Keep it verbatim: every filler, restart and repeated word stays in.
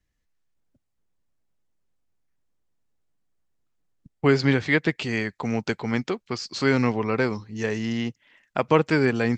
Pues mira, fíjate que, como te comento, pues soy de Nuevo Laredo y ahí, aparte de la